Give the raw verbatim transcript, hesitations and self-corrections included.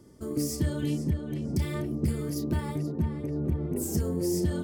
Slowly, time goes by. So slow.